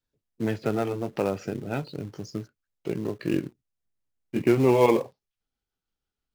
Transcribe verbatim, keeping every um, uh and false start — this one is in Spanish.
Me están hablando para cenar, entonces tengo que ir. Si quieres luego